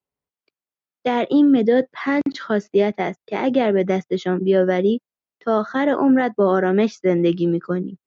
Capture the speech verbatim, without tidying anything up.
در این مداد پنج خاصیت است که اگر به دستشان بیاوری تا آخر عمرت با آرامش زندگی می‌کنی.